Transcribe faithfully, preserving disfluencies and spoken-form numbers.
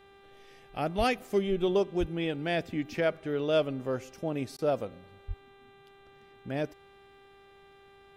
I'd like for you to look with me in Matthew chapter eleven, verse twenty-seven. Matthew